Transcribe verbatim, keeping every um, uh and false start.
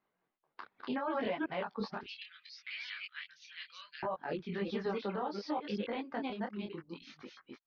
Inoltre era costruito una sinagoga, i due chiese ortodosse e trenta templi buddisti.